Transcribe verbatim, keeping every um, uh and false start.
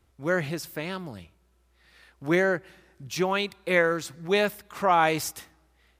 We're his family. We're joint heirs with Christ